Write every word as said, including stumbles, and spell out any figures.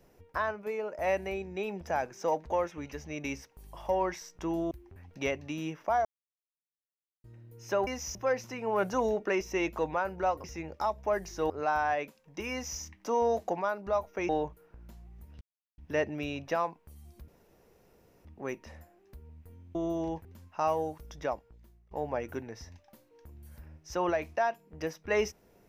unveil any name tag. So of course we just need this horse to get the fire. So this first thing you want to do, place a command block facing upward, so like this, two command block face. So let me jump. Wait, Ooh, how to jump? Oh my goodness. So like that, just place